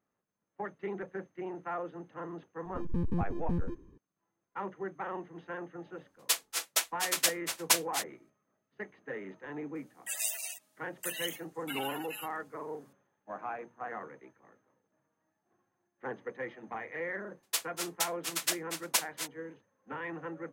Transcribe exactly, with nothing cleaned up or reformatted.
fourteen to fifteen thousand tons per month by water. Outward bound from San Francisco. Five days to Hawaii. Six days to Eniwetok. Transportation for normal cargo or high priority cargo. Transportation by air, seven thousand three hundred passengers, nine hundred